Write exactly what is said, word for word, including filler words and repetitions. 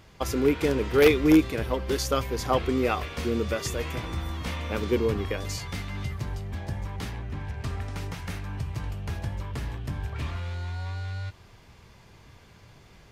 Awesome weekend, a great week, and I hope this stuff is helping you out, doing the best I can. Have a good one, you guys.